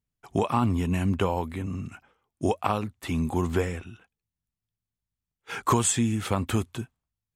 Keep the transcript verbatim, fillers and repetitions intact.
och angenäm dagen och allting går väl. Così fan tutte,